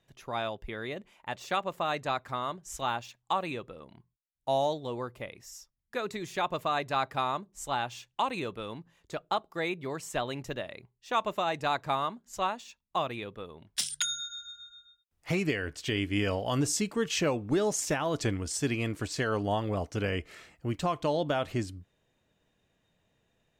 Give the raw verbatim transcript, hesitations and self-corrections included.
the trial period, at shopify.com slash audioboom. All lowercase. Go to shopify.com slash audioboom to upgrade your selling today. Shopify.com slash audioboom. Hey there, it's Jay Veal. On The Secret Show, Will Salatin was sitting in for Sarah Longwell today, and we talked all about his